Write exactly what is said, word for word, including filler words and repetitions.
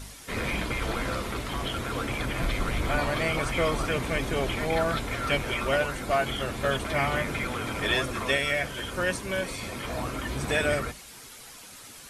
Uh, my name is Cold Steel twenty-two oh four. Attempted weather spotting for the first time. It is the day after Christmas. Instead of